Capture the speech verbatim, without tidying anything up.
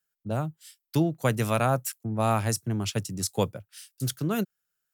Da? Tu, cu adevărat, cumva, hai să spunem așa, te descoperi. Pentru că noi